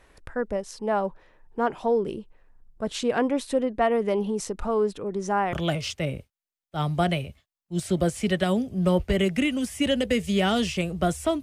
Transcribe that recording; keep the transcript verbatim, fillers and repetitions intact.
purpose, no, not wholly, but she understood it better than he supposed or desired. Leste, tambane, o subacirão no peregrino sira na viagem,